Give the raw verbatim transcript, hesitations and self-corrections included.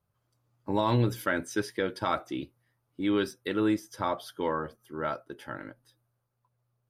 Along with Francesco Totti, he was Italy's top scorer throughout the tournament.